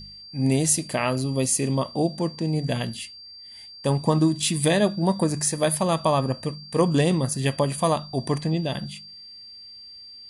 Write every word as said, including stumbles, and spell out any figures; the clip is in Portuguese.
nesse caso vai ser uma oportunidade. Então, quando tiver alguma coisa que você vai falar a palavra problema, você já pode falar oportunidade.